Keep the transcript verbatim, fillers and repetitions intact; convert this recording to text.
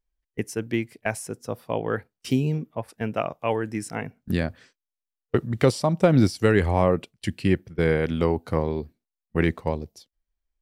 it's a big asset of our team of and our design. Yeah, but because sometimes it's very hard to keep the local, what do you call it?